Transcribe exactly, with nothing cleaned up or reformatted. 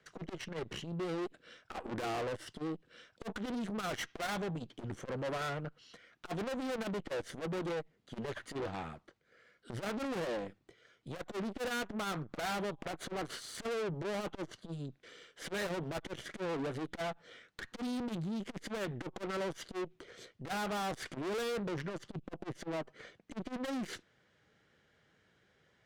skutečné příběhy a události, o kterých máš právo být informován a v nově nabité svobodě ti nechci lhát. Za druhé, jako literát mám právo pracovat s celou bohatostí svého mateřského jazyka, který mi díky své dokonalosti dává skvělé možnosti popisovat i ty nejspíš